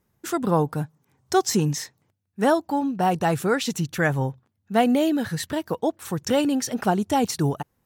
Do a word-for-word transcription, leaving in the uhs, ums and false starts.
verbroken. Tot ziens. Welkom bij Diversity Travel. Wij nemen gesprekken op voor trainings- en kwaliteitsdoeleinden.